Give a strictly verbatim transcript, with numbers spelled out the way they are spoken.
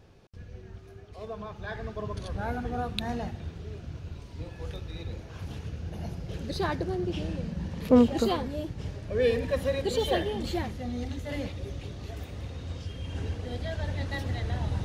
ಹೌದಮ್ಮ ಫ್ಲಾಗ್ ಅನ್ನು ಬರಬೇಕು ಫ್ಲಾಗ್ ಅನ್ನು ಬರೋ ಮೇಲೆ ನೀವು ಫೋಟೋ ತೆಗೀರಿ ದೃಶ್ಯ ಅಡ್ಡ ಬಂದಿದೆ ದೃಶ್ಯ ಅವೇ ಏನಕ್ಕೆ ಸರಿ ದೃಶ್ಯ ಸರಿ ದೃಶ್ಯ ಏನಕ್ಕೆ ಸರಿ ಧ್ವಜ ಬರಬೇಕಂದ್ರಲ್ಲ